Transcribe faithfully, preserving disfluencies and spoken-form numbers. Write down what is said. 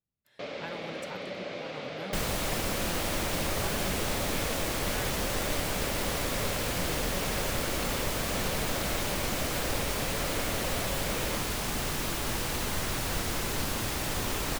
I don't want to talk to people I don't know.